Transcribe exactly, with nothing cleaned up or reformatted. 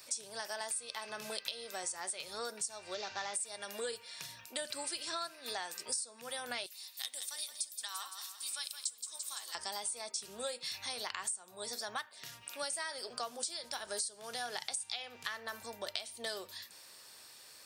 chính là Galaxy A năm mươi e và giá rẻ hơn so với là Galaxy A năm mươi. Điều thú vị hơn là những số model này đã được phát hiện trước đó, vì vậy chúng không phải là Galaxy A chín mươi hay là A sáu mươi sắp ra mắt. Ngoài ra thì cũng có một chiếc điện thoại với số model là S M A năm không bảy F N.